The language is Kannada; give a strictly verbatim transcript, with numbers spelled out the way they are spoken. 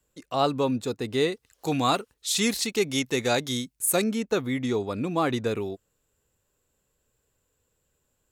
ಆಲ್ಬಮ್ ಜೊತೆಗೆ, ಕುಮಾರ್ ಶೀರ್ಷಿಕೆ ಗೀತೆಗಾಗಿ ಸಂಗೀತ ವೀಡಿಯೊವನ್ನು ಮಾಡಿದರು.